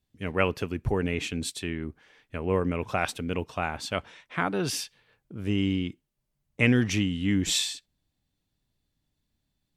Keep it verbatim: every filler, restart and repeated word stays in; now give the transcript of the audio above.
you know, relatively poor nations to, you know, lower middle class to middle class. So how does the energy use